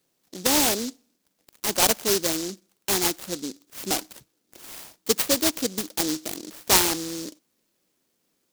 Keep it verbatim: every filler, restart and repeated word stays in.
Then I got a craving and I couldn't smoke. The trigger could be anything from